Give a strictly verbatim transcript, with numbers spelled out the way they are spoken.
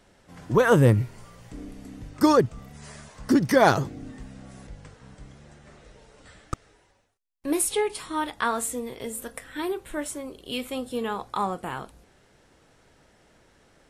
Well then. Good. Good girl. Mister Todd Allison is the kind of person you think you know all about.